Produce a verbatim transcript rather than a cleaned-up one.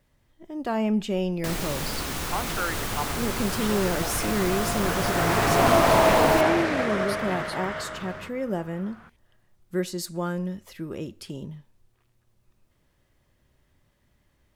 And I am Jane, your host. Contrary to common, we're continuing our series in the book of Acts. Today we're going to look at Acts chapter eleven, verses one through eighteen.